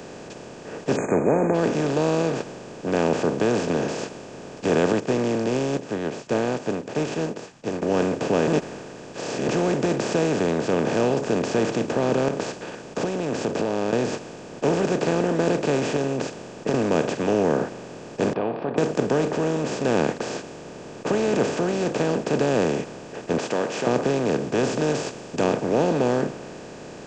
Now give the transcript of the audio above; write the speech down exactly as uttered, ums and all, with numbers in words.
It's the Walmart you love, now for business. Get everything you need for your staff and patients in one place. Enjoy big savings on health and safety products, cleaning supplies, over-the-counter medications, and much more. And don't forget the break room snacks. Create a free account today and start shopping at business dot walmart